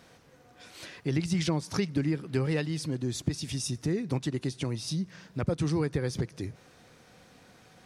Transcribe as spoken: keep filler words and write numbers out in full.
Et l'exigence stricte de, de réalisme et de spécificité, dont il est question ici, n'a pas toujours été respectée.